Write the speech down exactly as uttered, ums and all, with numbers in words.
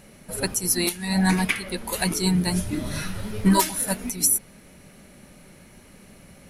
fatizo yemewe n'amategeko agendanye no gufata ibisabwa.